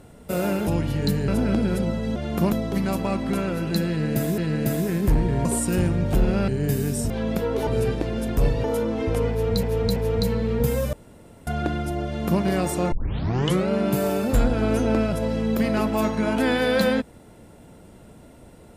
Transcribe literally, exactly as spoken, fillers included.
Con mina magare sentes con essa mina magare